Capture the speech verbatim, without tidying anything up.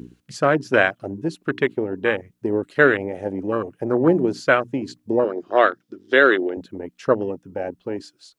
Besides that, on this particular day, they were carrying a heavy load, and the wind was southeast, blowing hard, the very wind to make trouble at the bad places.